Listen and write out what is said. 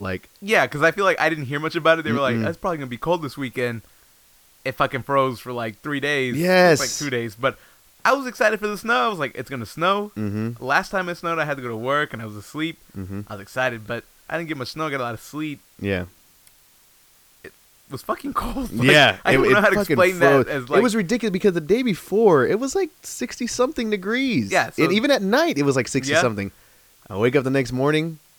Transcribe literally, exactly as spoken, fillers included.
Like, yeah, because I feel like I didn't hear much about it. They were mm-mm. like, "It's probably gonna be cold this weekend." It fucking froze for like three days. Yes, like two days. But I was excited for the snow. I was like, "It's gonna snow." Mm-hmm. Last time it snowed, I had to go to work and I was asleep. Mm-hmm. I was excited, but I didn't get much snow. I got a lot of sleet. Yeah. It was fucking cold. Like, yeah, I don't it, know how to explain froze. that. As like, it was ridiculous because the day before it was like sixty something degrees. Yeah, so, and even at night it was like sixty yeah. something. I wake up the next morning,